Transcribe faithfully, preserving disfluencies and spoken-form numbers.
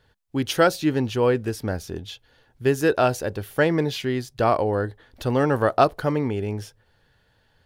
We trust you've enjoyed this message. Visit us at dufresne ministries dot org to learn of our upcoming meetings